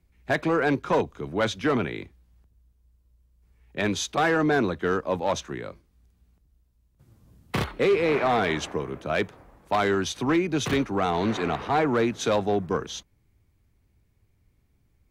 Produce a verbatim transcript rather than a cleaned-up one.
Heckler and Koch of West Germany, and Steyr-Mannlicher of Austria. A A I's prototype fires three distinct rounds in a high-rate salvo burst.